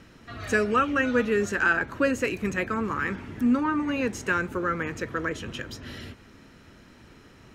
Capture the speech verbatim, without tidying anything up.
So love language is a quiz that you can take online. Normally it's done for romantic relationships.